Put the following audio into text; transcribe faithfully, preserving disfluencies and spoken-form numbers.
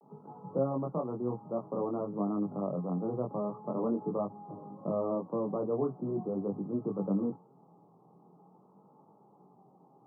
دا مساله دی دا خپرونه ځوانانو ته ځانګړې ده. په خپرونه کې به په باجوړ کې د زهیدونکي بدامنۍ